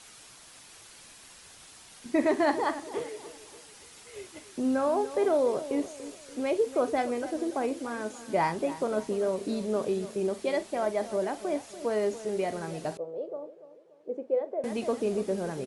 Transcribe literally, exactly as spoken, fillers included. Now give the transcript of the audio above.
No, pero es México, o sea, al menos es un país más grande y conocido. Y no, y si no quieres que vaya sola, pues puedes enviar una amiga conmigo. Ni siquiera te digo que invites a una amiga.